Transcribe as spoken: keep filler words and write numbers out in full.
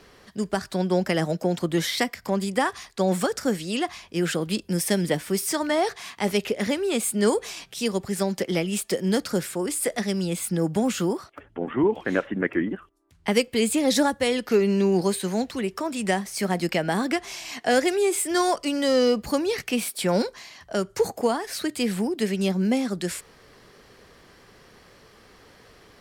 Nous partons donc à la rencontre de chaque candidat dans votre ville. Et aujourd'hui, nous sommes à Fos-sur-Mer avec Rémi Esnault qui représente la liste Notre Fos. Rémi Esnault, bonjour. Bonjour et merci de m'accueillir. Avec plaisir, et je rappelle que nous recevons tous les candidats sur Radio Camargue. Euh, Rémi Esnault, une première question. Euh, pourquoi souhaitez-vous devenir maire de Fos ?